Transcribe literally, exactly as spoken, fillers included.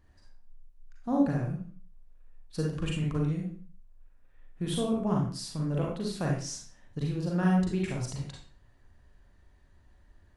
"I'll go," said the Pushmi-Pullyu, who saw at once from the doctor's face that he was a man to be trusted.